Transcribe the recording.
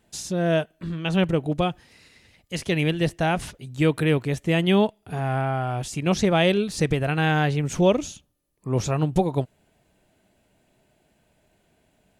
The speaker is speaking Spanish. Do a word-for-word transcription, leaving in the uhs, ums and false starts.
eh, más me preocupa es que a nivel de staff yo creo que este año, uh, si no se va él, se petarán a Jim Schwartz, lo usarán un poco como